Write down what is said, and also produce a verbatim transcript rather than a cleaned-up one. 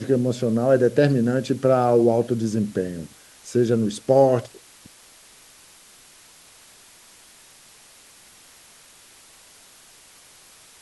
emocional é determinante para o alto desempenho, seja no esporte.